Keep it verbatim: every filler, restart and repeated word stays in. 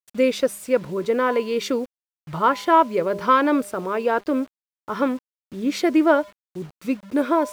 देशस्य भोजनालयेषु भाषाव्यवधानं समायातुम् अहम् ईषदिव उद्विग्नः अस्मि।